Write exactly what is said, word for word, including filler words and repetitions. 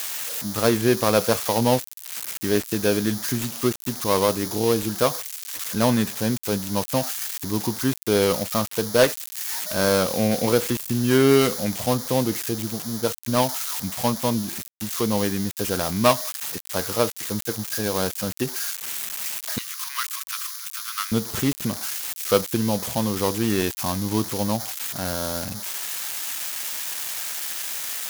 drivé par la performance, qui va essayer d'aller le plus vite possible pour avoir des gros résultats. Là, on est quand même sur une dimension qui est beaucoup plus, euh, on fait un step back, euh, on, on réfléchit mieux, on prend le temps de créer du contenu pertinent, on prend le temps, de, s'il faut, d'envoyer des messages à la main, et c'est pas grave, c'est comme ça qu'on crée des relations aussi. Et du coup, moi, je trouve que ça, ça donne un autre prisme qu'il faut absolument prendre aujourd'hui, et c'est un nouveau tournant. Euh,